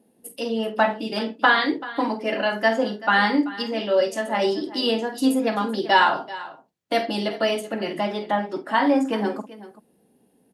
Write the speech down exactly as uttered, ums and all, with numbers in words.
eh, partir el pan, como que rasgas el pan y se lo echas ahí, y eso aquí se llama migao. También le puedes poner galletas ducales, que son como